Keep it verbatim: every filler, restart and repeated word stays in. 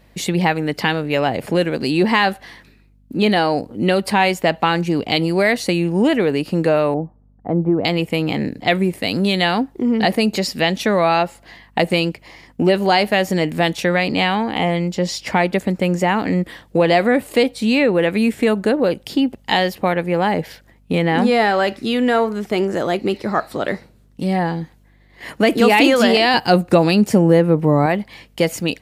You should be having the time of your life. Literally. You have, you know, no ties that bound you anywhere. So you literally can go and do anything and everything, you know? Mm-hmm. I think just venture off. I think live life as an adventure right now and just try different things out, and whatever fits you, whatever you feel good with, keep as part of your life, you know? Yeah, like, you know, the things that, like, make your heart flutter. Yeah. Like, You'll the idea it. of going to live abroad gets me